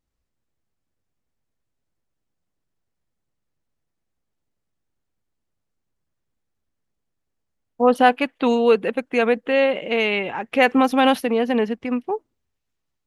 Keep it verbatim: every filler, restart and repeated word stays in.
O sea que tú efectivamente, eh, ¿a qué edad más o menos tenías en ese tiempo?